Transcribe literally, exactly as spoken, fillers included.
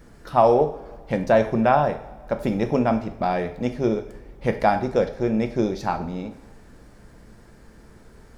เขาเห็นใจคุณได้กับสิ่งที่คุณทำผิดไปนี่คือเหตุการณ์ที่เกิดขึ้นนี่คือฉากนี้